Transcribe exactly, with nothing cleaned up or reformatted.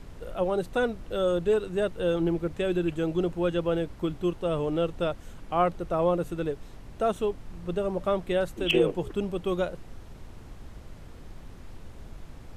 افغانستان ډېر زیات نیمګړتیاوې د جنګونو په وجه باندې کلتور ته هنر ته آرټ ته تاوان رسېدلی تاسو په دغه مقام کې یاست د یو پښتون په توګه